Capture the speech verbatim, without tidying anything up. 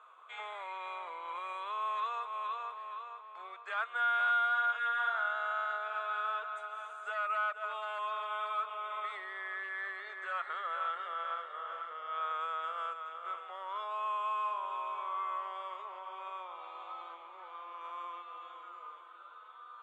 بودنت ضربان میدهد به ما